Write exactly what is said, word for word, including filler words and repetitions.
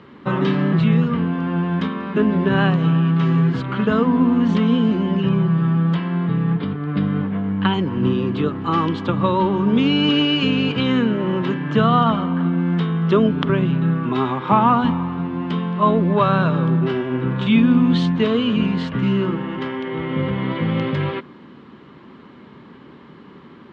Darling June, the night is closing in. I need your arms to hold me in the dark. Don't break my heart. Oh, why won't you stay still?